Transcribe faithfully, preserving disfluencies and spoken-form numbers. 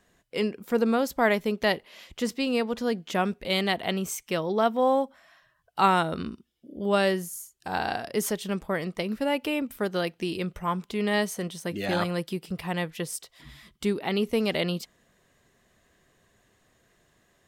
And for the most part, I think that just being able to like jump in at any skill level um, was uh, is such an important thing for that game, for the like the impromptu-ness and just like yeah. feeling like you can kind of just do anything at any time.